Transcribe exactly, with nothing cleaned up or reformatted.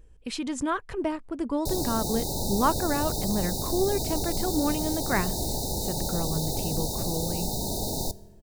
If she does not come back with the golden goblet, lock her out and let her cool her temper till morning on the grass," said the girl on the table cruelly.